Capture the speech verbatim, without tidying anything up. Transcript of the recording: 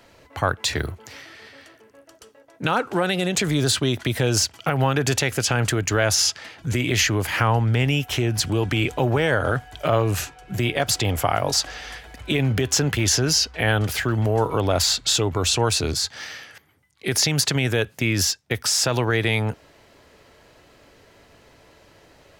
part two. Not running an interview this week because I wanted to take the time to address the issue of how many kids will be aware of the Epstein files in bits and pieces and through more or less sober sources. It seems to me that these accelerating